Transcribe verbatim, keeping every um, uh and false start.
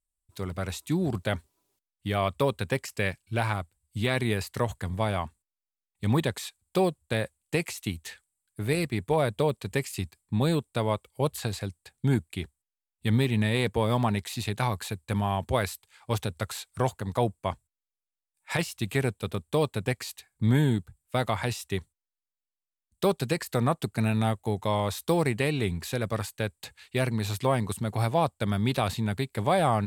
tuleb pärast juurde ja toote tekste läheb järjest rohkem vaja. Ja muideks toote tekstid, veebipoe toote tekstid mõjutavad otseselt müüki. Ja milline e-poe omanik siis ei tahaks, et tema poest ostetaks rohkem kaupa. Hästi kirjutatud toote tekst müüb väga hästi. Toote tekst on natukene nagu ka storytelling, sellepärast et järgmises loengus me kohe vaatame, mida sinna kõike vaja on